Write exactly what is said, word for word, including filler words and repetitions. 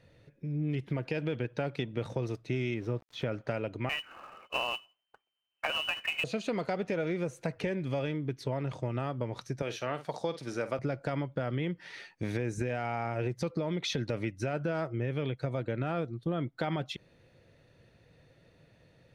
נתמקד בביתר כי בכל זאת היא זאת שעלתה לגמר. אני חושב שמכבי תל אביב עשתה כן דברים בצורה נכונה במחצית הראשונה לפחות, וזה עבד לה כמה פעמים, וזה הריצות לעומק של דוד זאדה מעבר לקו הגנה, נתנו להם כמה